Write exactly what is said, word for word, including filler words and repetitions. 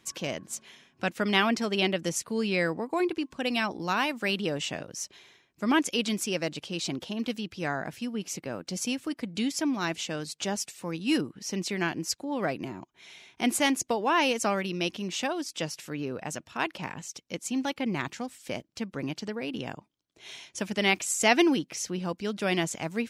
kids. But from now until the end of the school year, we're going to be putting out live radio shows. Vermont's Agency of Education came to V P R a few weeks ago to see if we could do some live shows just for you, since you're not in school right now. And since But Why is already making shows just for you as a podcast, it seemed like a natural fit to bring it to the radio. So for the next seven weeks, we hope you'll join us every